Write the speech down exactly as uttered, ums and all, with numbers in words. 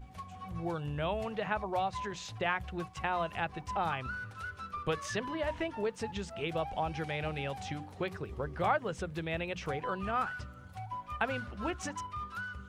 were known to have a roster stacked with talent at the time. But simply, I think Whitsitt just gave up on Jermaine O'Neal too quickly, regardless of demanding a trade or not. I mean, Whitsitt's